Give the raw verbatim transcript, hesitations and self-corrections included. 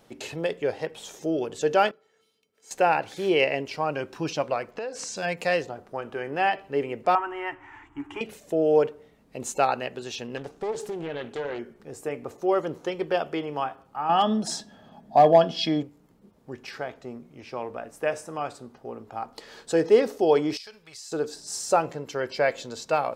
You commit your hips forward. So don't start here and trying to push up like this. Okay, there's no point doing that. Leaving your bum in there. You keep forward and start in that position. Then the first thing you're going to do is think, before I even think about bending my arms, I want you retracting your shoulder blades. That's the most important part. So therefore, you shouldn't be sort of sunk into retraction to start